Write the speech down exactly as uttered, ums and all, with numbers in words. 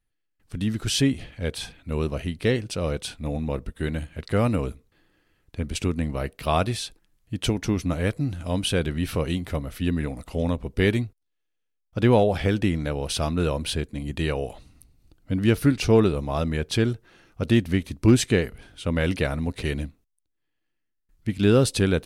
fordi vi kunne se, at noget var helt galt, og at nogen måtte begynde at gøre noget. Den beslutning var ikke gratis. I to tusind og atten omsatte vi for en komma fire millioner kroner på betting, og det var over halvdelen af vores samlede omsætning i det år. Men vi har fyldt hullet og meget mere til, og det er et vigtigt budskab, som alle gerne må kende. Vi glæder os til, at